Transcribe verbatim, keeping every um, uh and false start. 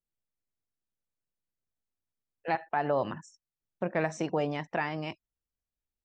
Las palomas, porque las cigüeñas traen, eh,